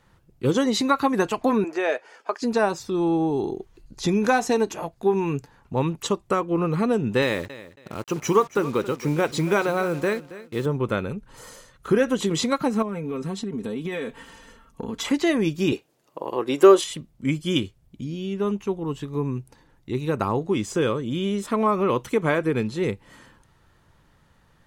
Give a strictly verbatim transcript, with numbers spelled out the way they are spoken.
여전히 심각합니다. 조금 이제 확진자 수 증가세는 조금 멈췄다고는 하는데 아, 좀 줄었던 거죠. 증가, 증가는 하는데 예전보다는. 그래도 지금 심각한 상황인 건 사실입니다. 이게 어, 체제 위기, 어, 리더십 위기 이런 쪽으로 지금 얘기가 나오고 있어요. 이 상황을 어떻게 봐야 되는지